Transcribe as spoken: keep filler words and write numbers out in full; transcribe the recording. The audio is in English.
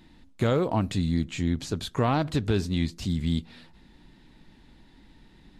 Go onto YouTube, subscribe to BizNews T V.